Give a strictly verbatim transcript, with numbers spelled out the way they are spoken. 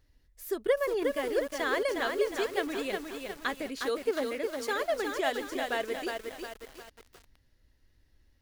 సుబ్రమణియన్ గారు చాలా నవ్వించే కమెడియన్. అతడి షోకి వెళ్ళడం చాలా మంచి ఆలోచన, పార్వతీ.